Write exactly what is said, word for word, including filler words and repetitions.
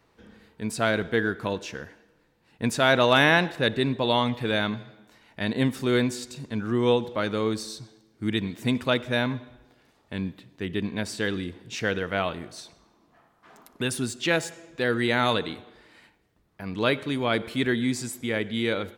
inside a bigger culture, inside a land that didn't belong to them, and influenced and ruled by those who didn't think like them, and they didn't necessarily share their values. This was just their reality, and likely why Peter uses the idea of